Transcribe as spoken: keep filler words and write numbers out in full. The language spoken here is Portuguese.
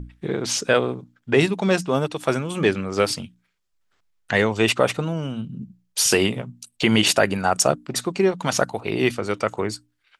Eu, eu- desde o começo do ano eu tô fazendo os mesmos, assim. Aí eu vejo que eu acho que eu não sei, eu fiquei meio estagnado, sabe? Por isso que eu queria começar a correr, fazer outra coisa.